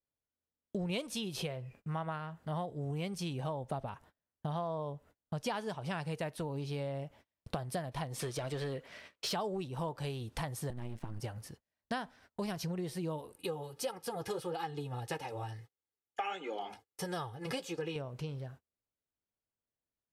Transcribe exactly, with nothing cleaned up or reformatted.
五年级以前妈妈，然后五年级以后爸爸，然后假日好像还可以再做一些短暂的探视，这样就是小五以后可以探视的那一方这样子。那我想请问律师，有有这样这么特殊的案例吗？在台湾？当然有啊，真的哦，你可以举个例哦，听一下。